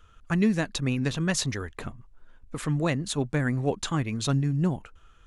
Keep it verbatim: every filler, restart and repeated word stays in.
I knew that to mean that a messenger had come, but from whence or bearing what tidings I knew not.